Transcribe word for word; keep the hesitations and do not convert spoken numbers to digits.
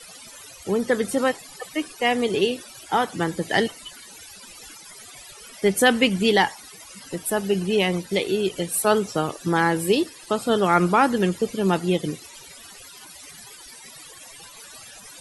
وانت بتسيبها تتسبك تعمل ايه؟ اه ما انت تقلب. تتسبك دي لا، تتسبك دي يعني تلاقي الصلصة مع الزيت فصلوا عن بعض من كتر ما بيغلي.